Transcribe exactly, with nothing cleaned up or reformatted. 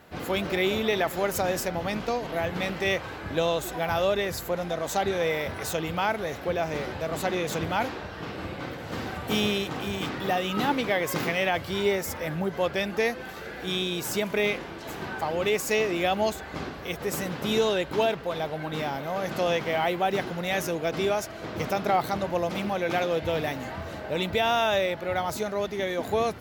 Fue increíble la fuerza de ese momento. Realmente los ganadores fueron de Rosario de Solimar, las escuelas de, de Rosario y de Solimar. Y, y la dinámica que se genera aquí es, es muy potente y siempre favorece, digamos, este sentido de cuerpo en la comunidad, ¿no? Esto de que hay varias comunidades educativas que están trabajando por lo mismo a lo largo de todo el año. La Olimpiada de Programación Robótica y Videojuegos